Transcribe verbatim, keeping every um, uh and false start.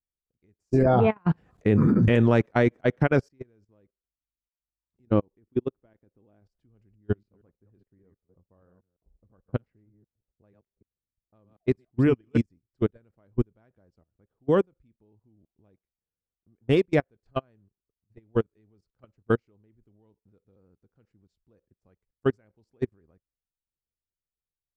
It's yeah, yeah. and and like I I kind of see it as like, you know, if we look back at the last two hundred years of like the history of, of our of our country, like um, it's really easy to identify who the bad guys are. Like, who are the people who, like, maybe at the time they were it was controversial. Maybe the world the, the the country was split. It's like, for example, slavery. Like,